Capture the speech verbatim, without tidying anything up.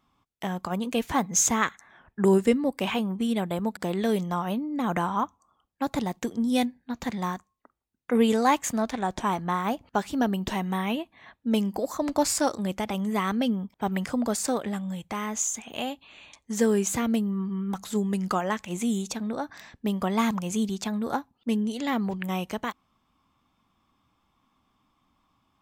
uh, có những cái phản xạ đối với một cái hành vi nào đấy, một cái lời nói nào đó, nó thật là tự nhiên, nó thật là relax, nó thật là thoải mái. Và khi mà mình thoải mái, mình cũng không có sợ người ta đánh giá mình, và mình không có sợ là người ta sẽ rời xa mình, mặc dù mình có là cái gì đi chăng nữa, mình có làm cái gì đi chăng nữa. Mình nghĩ là một ngày các bạn